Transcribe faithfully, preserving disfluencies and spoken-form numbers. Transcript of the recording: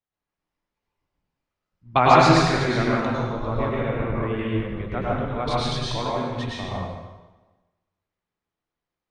Bases que regiran la convocatòria per proveir i propietat de la plaça d'escola municipal.